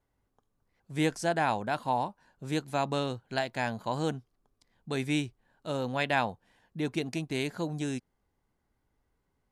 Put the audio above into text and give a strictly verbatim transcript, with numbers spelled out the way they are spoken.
Việc ra đảo đã khó, việc vào bờ lại càng khó hơn. Bởi vì ở ngoài đảo, điều kiện kinh tế không như